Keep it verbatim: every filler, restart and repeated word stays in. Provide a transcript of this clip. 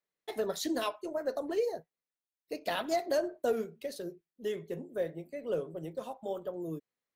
về mặt sinh học chứ không phải về tâm lý. Cái cảm giác đến từ cái sự điều chỉnh về những cái lượng và những cái hormone trong người.